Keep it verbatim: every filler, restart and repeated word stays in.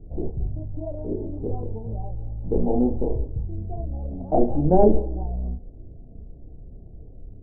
del momento. Al final